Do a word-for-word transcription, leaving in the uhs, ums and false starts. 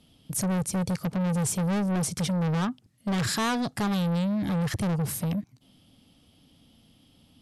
צור להוציא אותי כל פעם איזה סיבוב, לא עשיתי שום דבר. לאחר כמה ימים הלכתי לרופא.